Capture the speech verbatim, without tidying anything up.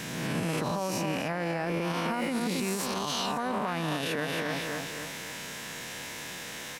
policy area, they have introduced a hardline measure